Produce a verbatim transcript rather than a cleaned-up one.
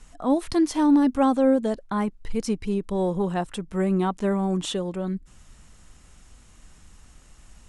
I often tell my brother that I pity people who have to bring up their own children.